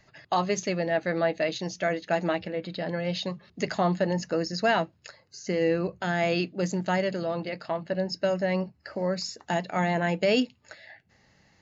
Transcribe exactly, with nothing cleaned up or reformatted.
Obviously, whenever my vision started to have macular degeneration, the confidence goes as well. So I was invited along to a confidence building course at R N I B.